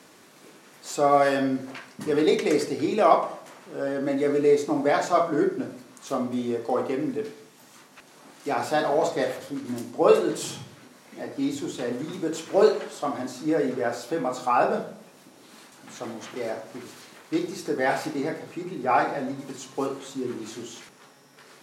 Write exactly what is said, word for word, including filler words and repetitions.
Så øh, jeg vil ikke læse det hele op, øh, men jeg vil læse nogle vers op løbende, som vi går igennem det. Jeg har sat overskriften brødet, at Jesus er livets brød, som han siger i vers femogtredive, som måske er det vigtigste vers i det her kapitel. Jeg er livets brød, siger Jesus.